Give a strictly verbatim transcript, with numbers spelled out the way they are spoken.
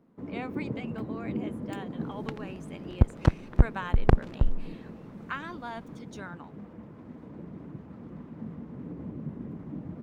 everything the Lord has done and all the ways that He has provided for me. I love to journal.